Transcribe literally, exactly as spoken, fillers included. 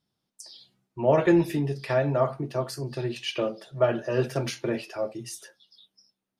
Morgen findet kein Nachmittagsunterricht statt, weil Elternsprechtag ist.